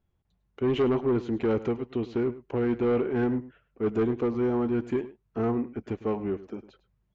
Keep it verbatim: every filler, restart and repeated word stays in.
به این شناخت برسیم که اهداف توسعه پایدار ام باید در این فضای عملیاتی امن اتفاق بیفتد.